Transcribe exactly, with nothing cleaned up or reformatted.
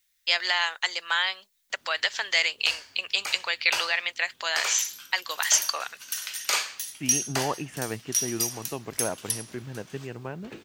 y habla alemán, te puedes defender en, en, en, en cualquier lugar mientras puedas algo básico. Sí, no, y sabes que te ayuda un montón, porque va, por ejemplo, imagínate mi hermana,